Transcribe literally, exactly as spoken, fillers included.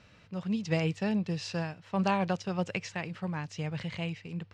nog niet weten. Dus uh, vandaar dat we wat extra informatie hebben gegeven in de